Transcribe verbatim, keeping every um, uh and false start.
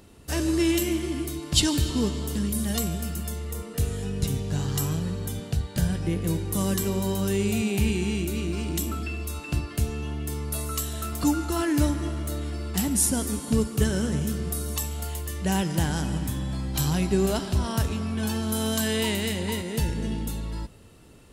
Em nghĩ trong cuộc đời này thì cả hai ta đều có lỗi, cũng có lúc em giận cuộc đời đã làm hai đứa hai nơi.